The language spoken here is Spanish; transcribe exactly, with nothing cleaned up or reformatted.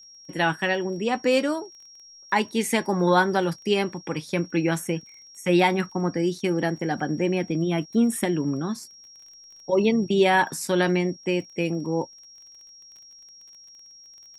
trabajar algún día, pero hay que irse acomodando a los tiempos. Por ejemplo, yo hace seis años, como te dije, durante la pandemia tenía quince alumnos. Hoy en día solamente tengo